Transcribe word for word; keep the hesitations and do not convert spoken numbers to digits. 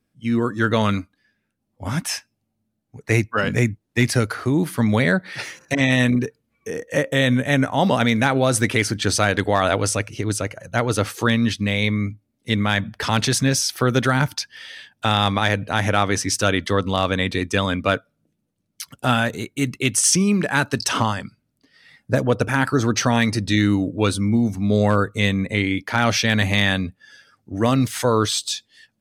you're you're going, what? They right. they they took who from where? And and and almost, I mean, that was the case with Josiah DeGuara. That was like, it was like, that was a fringe name in my consciousness for the draft. Um, I had, I had obviously studied Jordan Love and A J Dillon, but uh, it, it seemed at the time that what the Packers were trying to do was move more in a Kyle Shanahan run first,